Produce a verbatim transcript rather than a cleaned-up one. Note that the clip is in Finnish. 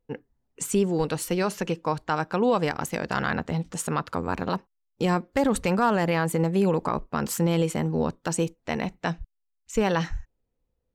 sivuun tuossa jossakin kohtaa, vaikka luovia asioita on aina tehnyt tässä matkan varrella. Ja perustin galleriaan sinne viulukauppaan tuossa nelisen vuotta sitten, että siellä